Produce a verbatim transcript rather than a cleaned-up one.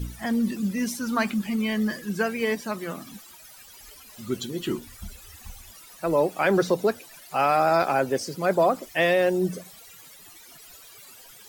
And this is my companion, Xavier Savion. Good to meet you. Hello, I'm Bristlepflick. Uh, uh, this is my bog, and